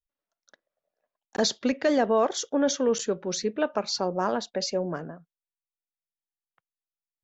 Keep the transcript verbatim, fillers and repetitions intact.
Explica llavors una solució possible per salvar l'espècie humana.